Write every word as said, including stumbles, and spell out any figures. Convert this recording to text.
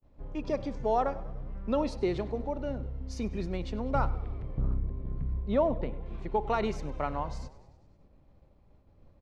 e que aqui fora não estejam concordando. Simplesmente não dá. E ontem ficou claríssimo para nós